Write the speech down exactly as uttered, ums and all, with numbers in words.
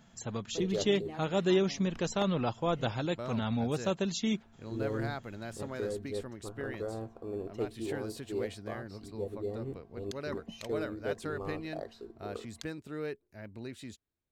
سبب شوي چې هغه د یو شمېر کسانو لخوا د هلک په نامه وساتل شي.